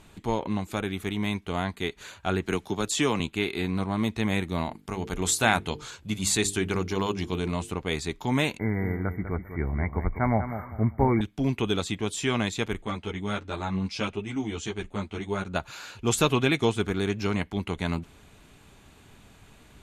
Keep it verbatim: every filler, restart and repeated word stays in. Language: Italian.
può non fare riferimento anche alle preoccupazioni che eh, normalmente emergono proprio per lo stato di dissesto idrogeologico del nostro paese. Com'è eh, la situazione? Ecco, facciamo un po' il punto della situazione sia per quanto riguarda l'annunciato diluvio, sia per quanto riguarda lo stato delle cose per le regioni appunto che hanno